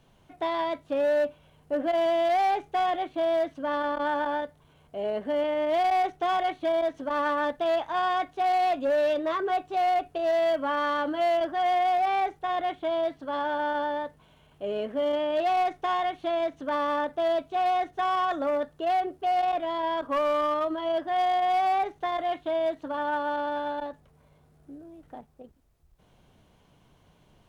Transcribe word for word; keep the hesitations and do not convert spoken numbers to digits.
Ге, старший сват, ге, старший свати, отсиди нам цепивами, ге, старший сват. Ге, старший свати, це солодким пирогом, ге, старший сват. Ну і кастик.